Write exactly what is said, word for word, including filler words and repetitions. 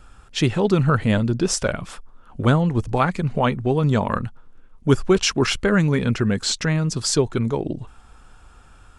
She held in her hand a distaff, wound with black and white woolen yarn, with which were sparingly intermixed strands of silken gold.